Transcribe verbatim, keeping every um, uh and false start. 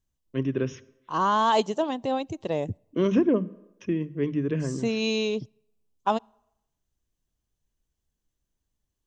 veintitrés. Ah, y yo también tengo veintitrés. ¿En serio? Sí, veintitrés años. Sí, a mí